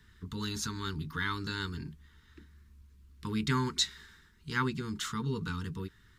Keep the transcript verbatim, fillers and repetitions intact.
bullying someone, we ground them, and but we don't, yeah, we give them trouble about it, but we,